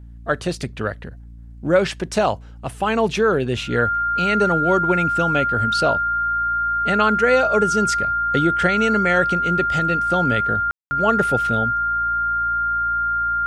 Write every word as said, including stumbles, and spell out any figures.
Artistic Director. Rosh Patel, a final juror this year and an award-winning filmmaker himself. And Andrea Odzinska, a Ukrainian-American independent filmmaker. Wonderful film.